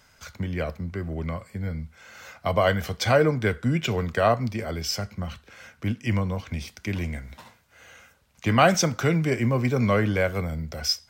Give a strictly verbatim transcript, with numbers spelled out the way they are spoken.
acht Milliarden BewohnerInnen. Aber eine Verteilung der Güter und Gaben, die alles satt macht, will immer noch nicht gelingen. Gemeinsam können wir immer wieder neu lernen, dass